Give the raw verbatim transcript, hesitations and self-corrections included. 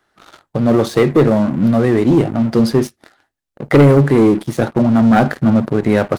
o no lo sé, pero no debería, ¿no? Entonces, creo que quizás con una Mac no me podría pasar